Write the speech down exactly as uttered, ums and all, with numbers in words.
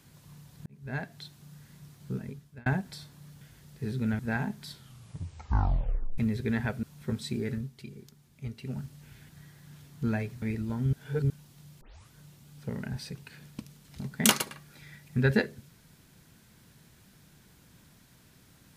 like that, like that. This is gonna have that, and it's gonna have from C eight and T eight and T one, like a long thoracic. Okay, and that's it.